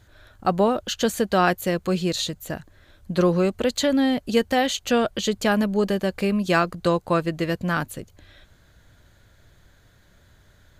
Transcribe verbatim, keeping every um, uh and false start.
або що ситуація погіршиться. Другою причиною є те, що життя не буде таким, як до ковід дев'ятнадцять.